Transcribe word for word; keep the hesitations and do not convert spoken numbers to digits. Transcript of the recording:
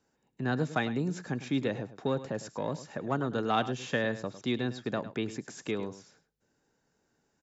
In other findings, countries that have poor test scores had one of the largest shares of students without basic skills.